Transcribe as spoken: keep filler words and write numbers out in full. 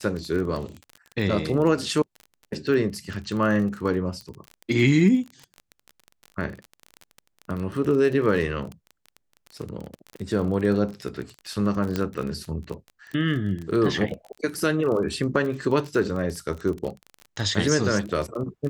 たんですよ、ウーバーも。だからええ友達紹介ひとりにつきはちまん円配りますとか。ええはい。あの、フードデリバリーの、その、一番盛り上がってた時ってそんな感じだったんです、本当。うん、う、もう確かに。お客さんにも頻繁に配ってたじゃないですか、クーポン。確かに初めそうですね。ての人はさんぜん